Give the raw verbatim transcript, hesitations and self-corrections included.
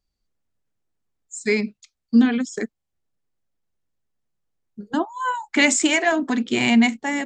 Sí, no lo sé. No, crecieron porque en esta